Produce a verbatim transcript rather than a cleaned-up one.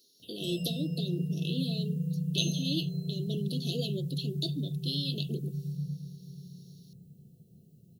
là cháu cần phải cảm thấy mình có thể làm một cái thành tích, một cái đạt được một